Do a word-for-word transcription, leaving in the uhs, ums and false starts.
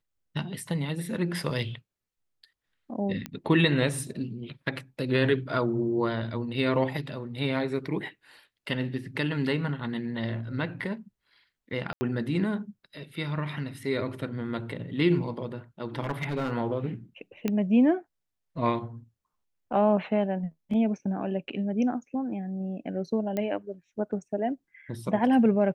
لا استني، عايز اسالك سؤال. قول. كل الناس اللي حكت تجارب او او ان هي راحت او ان هي عايزه تروح، كانت بتتكلم دايما عن ان مكه او المدينه فيها راحه نفسيه اكتر من مكه. ليه الموضوع ده؟ او تعرفي حاجه عن الموضوع ده؟ في المدينة. اه. اه فعلا، هي بص انا هقول لك المدينة اصلا يعني الرسول عليه افضل الصلاة والسلام بالظبط. دعا لها بالبركة.